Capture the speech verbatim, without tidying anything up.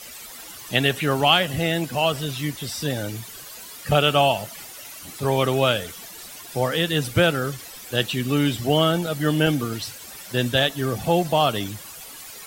And if your right hand causes you to sin, cut it off, throw it away. For it is better that you lose one of your members than that your whole body